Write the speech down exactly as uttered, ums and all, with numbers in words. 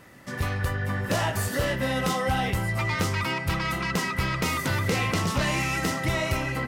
That's living alright.